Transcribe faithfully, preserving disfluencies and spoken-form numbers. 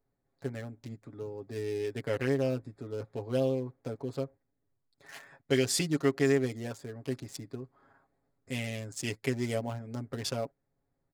tener un título de, de carrera, título de posgrado, tal cosa. Pero sí, yo creo que debería ser un requisito en, si es que, digamos, en una empresa